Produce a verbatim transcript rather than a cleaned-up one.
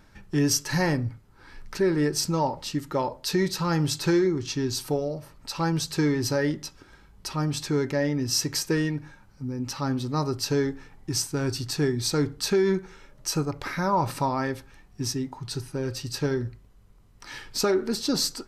is ten. Clearly it's not. You've got two times two, which is four, times two is eight, times two again is sixteen, and then times another two is thirty-two. So two to the power five is equal to thirty-two. So let's just